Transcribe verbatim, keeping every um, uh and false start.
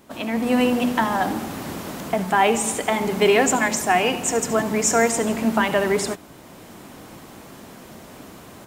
Interviewing um, advice and videos on our site, so it's one resource and you can find other resources.